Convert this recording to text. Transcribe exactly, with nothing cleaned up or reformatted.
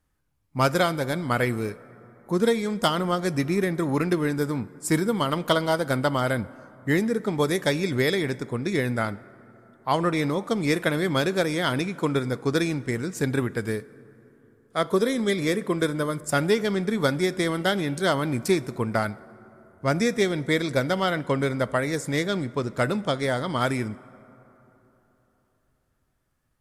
மதுராந்தகன் மறைவு. குதிரையும் தானுமாக திடீரென்று உருண்டு விழுந்ததும் சிறிதும் மனம் கலங்காத கந்தமாறன் எழுந்திருக்கும் போதே கையில் வேலை எடுத்துக்கொண்டு எழுந்தான். அவனுடைய நோக்கம் ஏற்கனவே மறுகரையை அணுகி கொண்டிருந்த குதிரையின் பேரில் சென்று விட்டது. அக்குதிரையின் மேல் ஏறிக்கொண்டிருந்தவன் சந்தேகமின்றி வந்தியத்தேவன் தான் என்று அவன் நிச்சயித்து கொண்டான். வந்தியத்தேவன் பேரில் கந்தமாறன் கொண்டிருந்த பழைய சிநேகம் இப்போது கடும் பகையாக மாறியிருந்தது.